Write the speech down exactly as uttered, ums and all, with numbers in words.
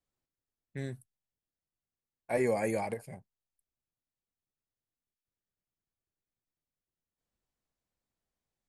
مم. ايوه ايوه عارفها.